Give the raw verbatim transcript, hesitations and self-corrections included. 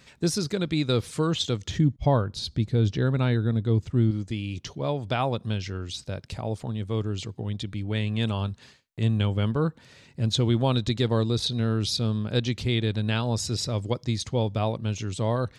This is going to be the first of two parts because Jeremy and I are going to go through the twelve ballot measures that California voters are going to be weighing in on in November. And so we wanted to give our listeners some educated analysis of what these twelve ballot measures are.